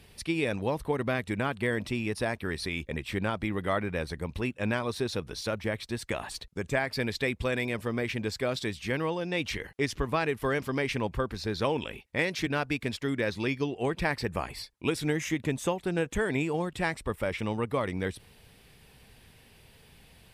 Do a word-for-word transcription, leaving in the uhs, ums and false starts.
Ski and Wealth Quarterback do not guarantee its accuracy, and it should not be regarded as a complete analysis of the subjects discussed. The tax and estate planning information discussed is general in nature, is provided for informational purposes only, and should not be construed as legal or tax advice. Listeners should consult an attorney or tax professional regarding their